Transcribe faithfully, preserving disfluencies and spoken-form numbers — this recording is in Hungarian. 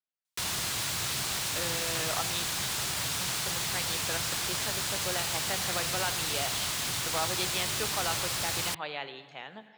Ö, amit most mennyi azt a kétszázötven dollár hetente, vagy valami ilyesmi. Szóval, hogy egy ilyen tök alap, hogy kb. Ne halljál éhen.